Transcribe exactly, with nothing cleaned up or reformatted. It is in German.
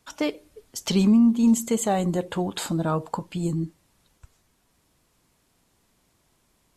Streamingdienste seien der Tod von Raubkopien.